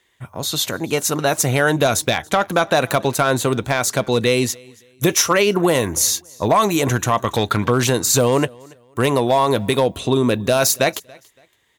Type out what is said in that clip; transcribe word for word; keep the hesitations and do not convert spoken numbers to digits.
Also starting to get some of that Saharan dust back. Talked about that a couple of times over the past couple of days. The trade winds along the intertropical convergence zone bring along a big old plume of dust. That